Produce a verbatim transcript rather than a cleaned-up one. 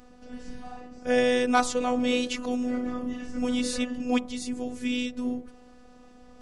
é, nacionalmente como um município muito desenvolvido,